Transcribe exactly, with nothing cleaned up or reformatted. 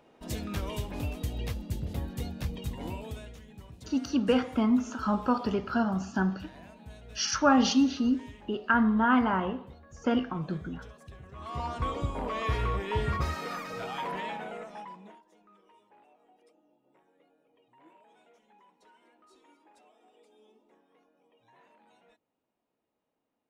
Kiki Bertens remporte l'épreuve en simple, Choi Ji-hee et Han Na-lae celle en double.